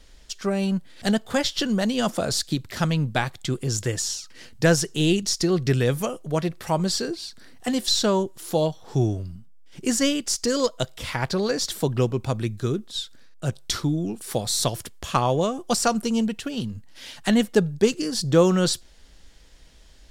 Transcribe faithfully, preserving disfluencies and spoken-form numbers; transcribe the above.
strain. And a question many of us keep coming back to is this: does aid still deliver what it promises? And if so, for whom? Is aid still a catalyst for global public goods, a tool for soft power, or something in between? And if the biggest donors